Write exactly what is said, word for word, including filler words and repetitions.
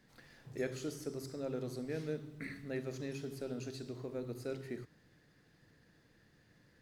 Jak wszyscy doskonale rozumiemy, najważniejszym celem życia duchowego Cerkwi